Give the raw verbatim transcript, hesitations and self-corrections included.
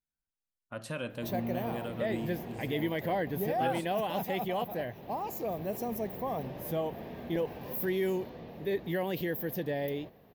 अच्छा रहता है Check it घूमने out. वगैरह Yeah, कभी just I gave you my card. Just let me Yeah. know. I'll take you up there. Awesome. That sounds like fun. So, you know, for you, th- you're only here for today.